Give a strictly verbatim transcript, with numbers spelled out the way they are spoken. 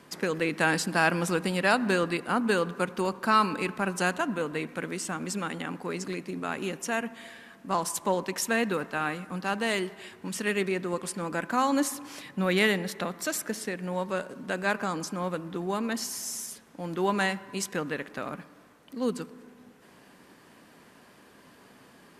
Pildītājs, un tā ir mazliet viņa ir atbildi, atbildi par to, kam ir paredzēta atbildība par visām izmaiņām, ko izglītībā iecer valsts politikas veidotāji. Un tādēļ mums ir arī viedoklis no Garkalnes, no Jeļenas Tocas, kas ir novada, Garkalnes novada domes un domē izpildirektora. Lūdzu.